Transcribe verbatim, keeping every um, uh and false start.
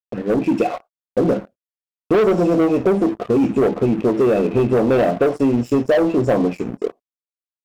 人去讲等等，所有的这些东西都是可以做，可以做这样，也可以做那样，都是一些招数上的选择。